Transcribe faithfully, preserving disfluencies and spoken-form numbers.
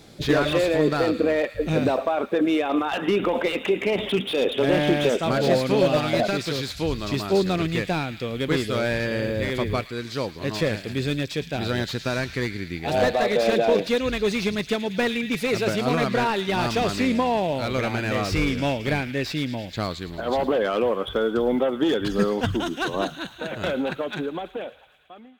Ci piacere sempre eh. da parte mia, ma dico che, che, che è successo? Eh, che è successo? Ma ci sfondano, ogni tanto ci sfondano. Ci sfondano ogni tanto, capito? Questo è, eh, fa parte del gioco. Eh no? certo, eh, bisogna accettare. Bisogna accettare anche le critiche. Aspetta eh, che vabbè, c'è dai. il portierone, così ci mettiamo belli in difesa. Vabbè, Simone allora Braglia, me... ciao Simo. Allora grande me ne vado. Simo, io. grande Simo. Ciao Simo. Eh vabbè, allora se devo andare via ti vedo subito. Eh. Eh, non capito, ma te, fammi...